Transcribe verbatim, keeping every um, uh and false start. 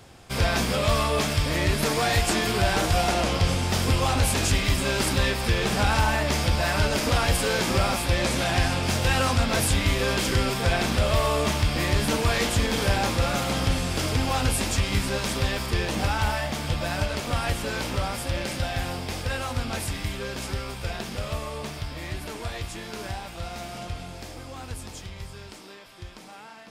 Jesus lifted high, the banner of Christ across this land. That all men might see the truth and know is the way to heaven. We want to see Jesus lifted high, the banner of Christ across this land. That all men might see the truth and know is the way to heaven. We want to see Jesus lifted high.